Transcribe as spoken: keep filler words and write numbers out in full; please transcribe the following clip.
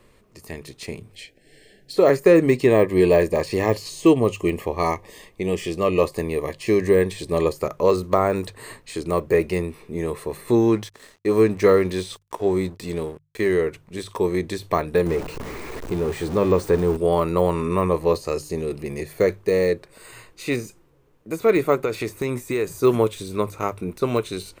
they tend to change. So I started making her realize that she had so much going for her. You know, she's not lost any of her children. She's not lost her husband. She's not begging, you know, for food. Even during this COVID, you know, period, this COVID, this pandemic, you know, she's not lost anyone. None, none of us has, you know, been affected. She's, despite the fact that she thinks, yes, so much is not happening. So much is